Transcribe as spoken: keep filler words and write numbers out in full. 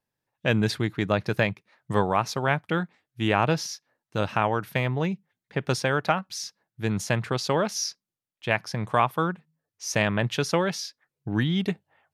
And this week we'd like to thank Velociraptor, Viatus, the Howard family, Pippoceratops, Vincentrosaurus, Jackson Crawford, Sam Menchosaurus, Reed,